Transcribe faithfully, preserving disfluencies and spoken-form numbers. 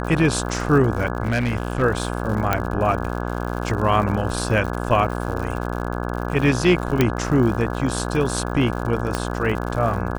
"It is true that many thirst for my blood," Geronimo said thoughtfully. "It is equally true that you still speak with a straight tongue.